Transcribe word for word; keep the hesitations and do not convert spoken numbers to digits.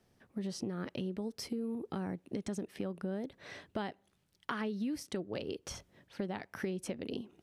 we're just not able to, or it doesn't feel good. But I used to wait for that creativity.